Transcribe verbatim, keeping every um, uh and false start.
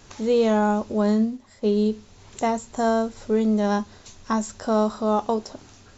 there when his best friend asked her out.